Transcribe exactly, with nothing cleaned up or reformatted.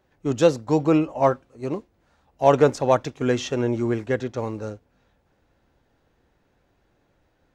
You just Google or you know organs of articulation and you will get it on the